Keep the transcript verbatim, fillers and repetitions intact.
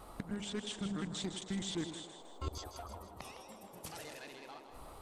six hundred sixty-six.